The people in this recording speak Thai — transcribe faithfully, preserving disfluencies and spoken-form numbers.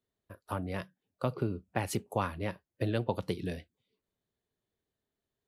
ตอนเนี้ยก็คือแปดสิบกว่าเนี่ยเป็นเรื่องปกติเลย